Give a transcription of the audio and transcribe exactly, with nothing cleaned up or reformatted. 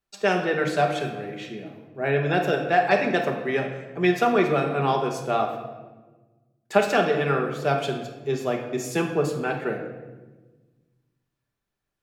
touchdown to interception ratio, right? I mean, that's a, that, I think that's a real, I mean, in some ways, when, when all this stuff, touchdown to interceptions is like the simplest metric